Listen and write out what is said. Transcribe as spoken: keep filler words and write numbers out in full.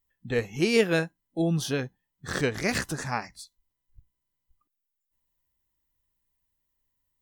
de Heere onze gerechtigheid.